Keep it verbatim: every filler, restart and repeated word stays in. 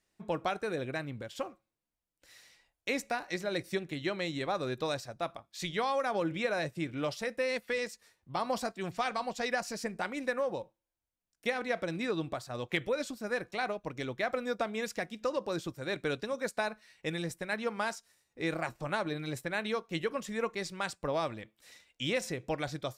por parte del gran inversor. Esta es la lección que yo me he llevado de toda esa etapa. Si yo ahora volviera a decir, los E T Fs vamos a triunfar, vamos a ir a sesenta mil de nuevo, ¿qué habría aprendido de un pasado? Que puede suceder, claro, porque lo que he aprendido también es que aquí todo puede suceder, pero tengo que estar en el escenario más eh, razonable, en el escenario que yo considero que es más probable. Y ese, por la situación